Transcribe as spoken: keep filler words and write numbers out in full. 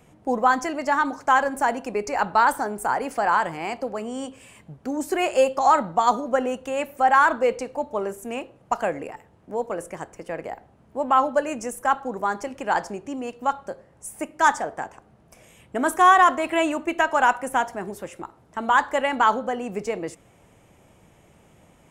पूर्वांचल में जहां मुख्तार अंसारी के बेटे अब्बास अंसारी फरार हैं, तो वहीं दूसरे एक और बाहुबली के फरार बेटे को पुलिस ने पकड़ लिया है। वो पुलिस के हत्थे चढ़ गया। वो बाहुबली जिसका पूर्वांचल की राजनीति में एक वक्त सिक्का चलता था। नमस्कार, आप देख रहे हैं यूपी तक और आपके साथ मैं हूं सुषमा। हम बात कर रहे हैं बाहुबली विजय मिश्र।